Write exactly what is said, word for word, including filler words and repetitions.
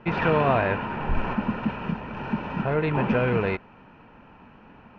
He's still alive. Holy majoli.